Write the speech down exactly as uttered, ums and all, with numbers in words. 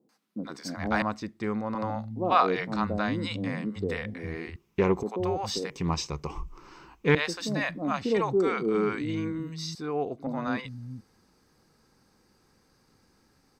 なんですかね、過ちっていうものは、えー、寛大に、えー、見て、えー、やることをしてきましたと。えー、そして、まあ、広く陰湿を行い